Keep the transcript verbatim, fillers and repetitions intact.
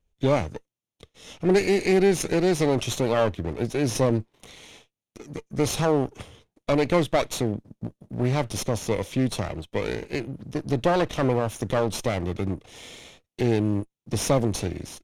Yeah, I mean, it, it is it is an interesting argument. It is um this whole, and it goes back to, we have discussed it a few times, but it, it, the, the dollar coming off the gold standard in in the seventies